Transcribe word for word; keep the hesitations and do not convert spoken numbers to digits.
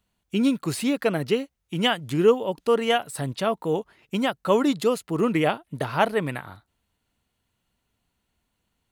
ᱤᱧᱤᱧ ᱠᱩᱥᱤ ᱟᱠᱟᱱᱟ ᱡᱮ ᱤᱧᱟᱹᱜ ᱡᱤᱨᱟᱹᱣ ᱚᱠᱛᱚ ᱨᱮᱭᱟᱜ ᱥᱟᱧᱪᱟᱣ ᱠᱚ ᱤᱧᱟᱹᱜ ᱠᱟᱹᱣᱰᱤ ᱡᱚᱥ ᱯᱩᱨᱩᱱ ᱨᱮᱭᱟᱜ ᱰᱟᱦᱟᱨ ᱨᱮ ᱢᱮᱱᱟᱜᱼᱟ ᱾